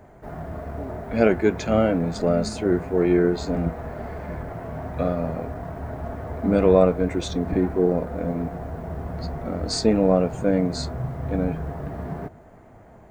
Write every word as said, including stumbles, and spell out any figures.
had a good time these last three or four years, and uh, met a lot of interesting people, and uh, seen a lot of things in a